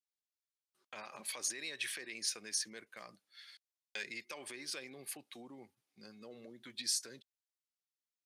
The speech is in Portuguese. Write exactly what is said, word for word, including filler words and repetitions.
a, a fazerem a diferença nesse mercado. E talvez aí num futuro, né, não muito distante,